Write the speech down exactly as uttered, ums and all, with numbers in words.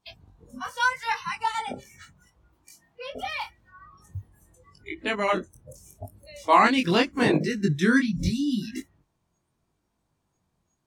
Soldier, I got it. Keep it. Bro. Barney Glickman did the dirty deed.